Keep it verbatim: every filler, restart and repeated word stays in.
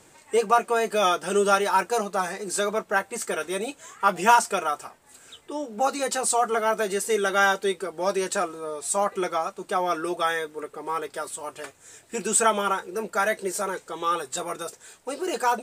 एक बार को एक धनुधारी आर्कर होता है, एक जगह पर प्रैक्टिस कर रहा था, यानी अभ्यास कर रहा था। तो बहुत ही अच्छा शॉट लगा रहा था। जैसे लगाया तो एक बहुत ही अच्छा शॉट लगा, तो क्या हुआ, लोग आए, बोले कमाल है, क्या शॉट है। फिर दूसरा मारा, एकदम करेक्ट निशाना, कमाल है, जबरदस्त। वहीं पर एक आदमी